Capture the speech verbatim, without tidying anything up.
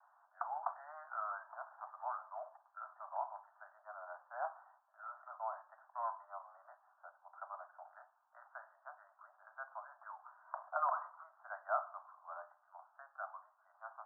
bio et euh, eh bien, tout simplement le nom, le slogan, donc il s'agit bien de la serre. Le slogan est Explore Beyond Limits, c'est mon très bon accent anglais, et il s'agit bien du Liquid Z cent dix Duo. Alors Liquid c'est la gamme, donc voilà, effectivement c'est un mobile qui est bien